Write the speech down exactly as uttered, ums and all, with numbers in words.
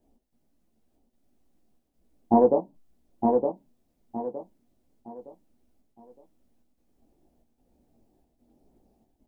हाँ बताओ, हाँ बताओ, हाँ बताओ, हाँ बताओ, हाँ बताओ।